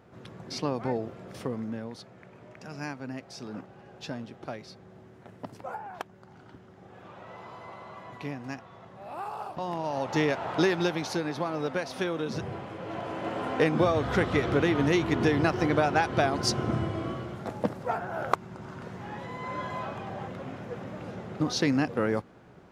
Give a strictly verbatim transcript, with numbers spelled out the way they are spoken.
Slower ball from Mills. Does have an excellent change of pace. Again, that... Oh dear, Liam Livingstone is one of the best fielders in world cricket, but even he could do nothing about that bounce. Not seen that very often.